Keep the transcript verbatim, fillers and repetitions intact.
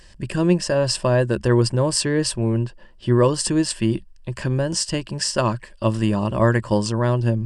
Becoming satisfied that there was no serious wound, he rose to his feet and commenced taking stock of the odd articles around him.